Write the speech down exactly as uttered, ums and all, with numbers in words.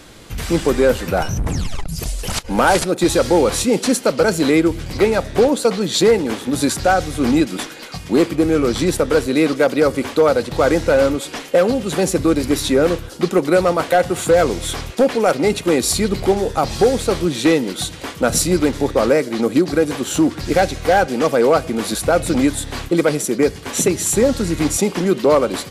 em poder ajudar. Mais notícia boa, cientista brasileiro ganha Bolsa dos Gênios nos Estados Unidos. O epidemiologista brasileiro Gabriel Victora, de quarenta anos, é um dos vencedores deste ano do programa MacArthur Fellows, popularmente conhecido como a Bolsa dos Gênios. Nascido em Porto Alegre, no Rio Grande do Sul, e radicado em Nova York, nos Estados Unidos, ele vai receber seiscentos e vinte e cinco mil dólares